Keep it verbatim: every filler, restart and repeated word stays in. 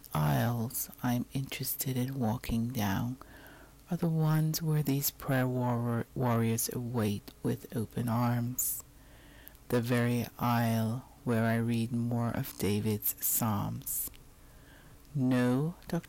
aisles I'm interested in walking down are the ones where these prayer war- warriors await with open arms. The very aisle where I read more of David's Psalms. No, Doctor